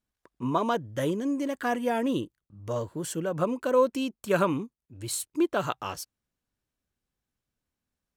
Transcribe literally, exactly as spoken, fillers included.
मम दैनन्दिनकार्याणि बहु सुलभं करोतीत्यहं विस्मितः आसम्।